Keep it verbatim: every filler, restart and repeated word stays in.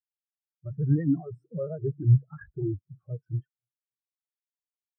Was würde denn aus eurer Sicht eine Missachtung des Volksentscheids?